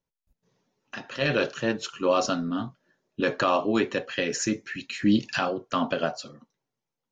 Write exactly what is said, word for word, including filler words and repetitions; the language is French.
Après retrait du cloisonnement, le carreau était pressé puis cuit à haute température.